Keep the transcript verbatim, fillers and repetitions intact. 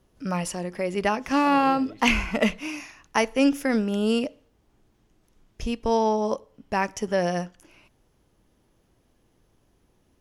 my side of crazy dot com. Oh, yeah, I think for me, people, back to the